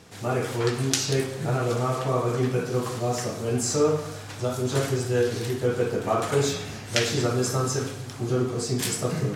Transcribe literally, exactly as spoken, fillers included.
Marek Poledníček, Kanada Máko a Vadim Petrov, Václav Vencel. Za úřad je zde ředitel Petr Bartoš. Další zaměstnance úřadu prosím představte.